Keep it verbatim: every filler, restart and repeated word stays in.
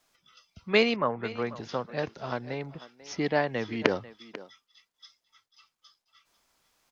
Many mountain ranges on Earth are named Sierra Nevada.